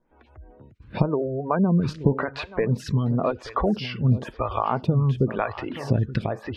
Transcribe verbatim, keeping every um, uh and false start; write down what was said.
Hallo, mein Name ist Burkhard Benzmann. Als Coach und Berater begleite ich seit dreißig